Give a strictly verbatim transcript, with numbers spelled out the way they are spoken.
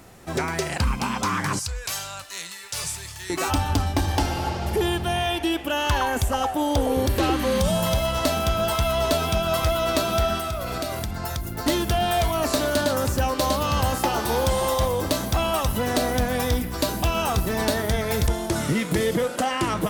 Já era da bagaceira desde você chegar. Que vem depressa, por favor, e dê uma chance ao nosso amor. Oh, vem, oh, vem. E baby, eu tava